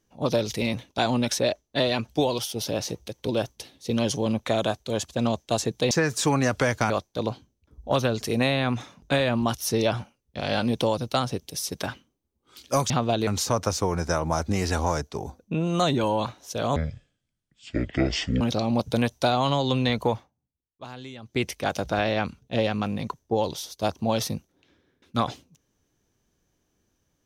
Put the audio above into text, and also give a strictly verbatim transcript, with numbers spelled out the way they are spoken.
oteltiin, tai onneksi se E M-puolustus ja sitten tuli, että siinä olisi voinut käydä, että olisi pitänyt ottaa sitten se sun ja Pekan ottelu. Oteltiin E M, E M-matsia ja, ja, ja nyt otetaan sitten sitä. Onko ihan väliin sotasuunnitelma, että niin se hoituu? No joo, se on sotasuunnitelma, mutta nyt tämä on ollut niinku vähän liian pitkää tätä E M, E M:n niinku puolustusta, että mä olisin, no